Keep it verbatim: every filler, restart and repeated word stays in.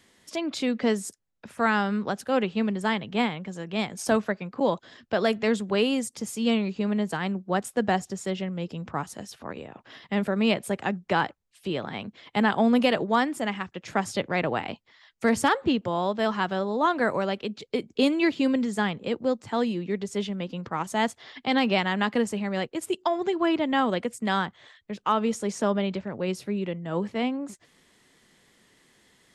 interesting too, because from let's go to human design again, because again, it's so freaking cool. But like there's ways to see in your human design what's the best decision making process for you. And for me, it's like a gut feeling. And I only get it once and I have to trust it right away. For some people, they'll have it a little longer, or like it, it in your human design, it will tell you your decision making process. And again, I'm not going to sit here and be like, it's the only way to know. Like it's not. There's obviously so many different ways for you to know things.